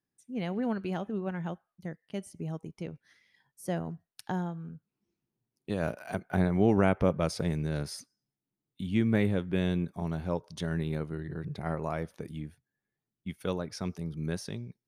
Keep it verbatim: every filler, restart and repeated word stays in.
you know, we want to be healthy. We want our health, their kids to be healthy too. So, um, yeah. And we'll wrap up by saying this. You may have been on a health journey over your entire life that you've, you feel like something's missing.